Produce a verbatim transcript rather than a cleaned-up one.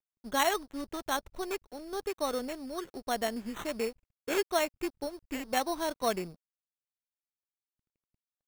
গায়ক দ্রুত তাৎক্ষণিক উন্নতিকরণের মূল উপাদান হিসেবে এই কয়েকটি পংক্তি ব্যবহার করেন।